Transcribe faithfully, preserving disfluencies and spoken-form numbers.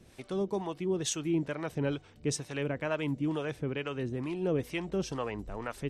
Y todo con motivo de su Día Internacional, que se celebra cada veintiuno de febrero desde mil novecientos noventa, una fecha